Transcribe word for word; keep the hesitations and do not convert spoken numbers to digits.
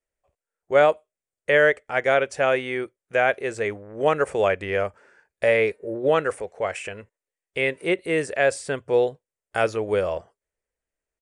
Well, Eric, I got to tell you, that is a wonderful idea, a wonderful question, and it is as simple as a will.